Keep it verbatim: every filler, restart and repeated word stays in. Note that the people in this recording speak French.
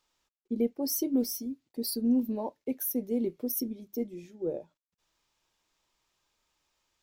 Il est possible aussi que ce mouvement excédait les possibilités du joueur.